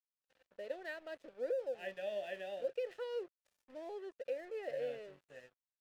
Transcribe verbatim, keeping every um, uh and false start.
They don't have much room. I know, I know. Look at how small this area yeah, is. It's insane.